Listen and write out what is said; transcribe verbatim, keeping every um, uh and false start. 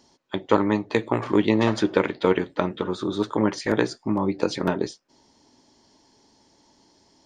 Actualmente confluyen en su territorio tanto los usos comerciales como habitacionales.